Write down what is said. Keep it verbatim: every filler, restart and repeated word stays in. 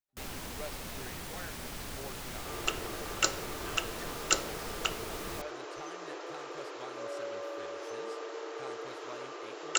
By the time that Conquest Volume seven finishes, Conquest Volume eight will